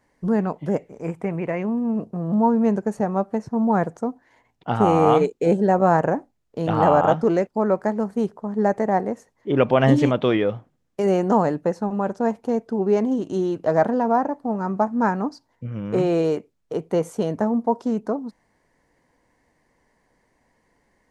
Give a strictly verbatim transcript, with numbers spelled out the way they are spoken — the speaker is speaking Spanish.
Bueno, ve, este, mira, hay un, un movimiento que se llama peso muerto, Ajá, que es la barra. En la barra tú ajá. le colocas los discos laterales Y lo pones encima y tuyo. eh, no, el peso muerto es que tú vienes y, y agarras la barra con ambas manos, Ujú. eh, eh, te sientas un poquito,